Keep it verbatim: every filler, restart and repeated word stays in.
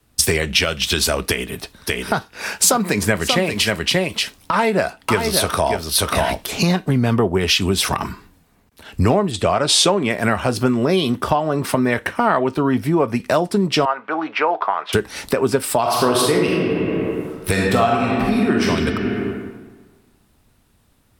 they are judged as outdated. Huh. Some things never Some change. Things never change. Ida gives Ida us a call. Gives us a call. And I can't remember where she was from. Norm's daughter, Sonia, and her husband, Lane, calling from their car with a review of the Elton John Billy Joel concert that was at Foxborough Stadium. Then Dottie and Peter joined the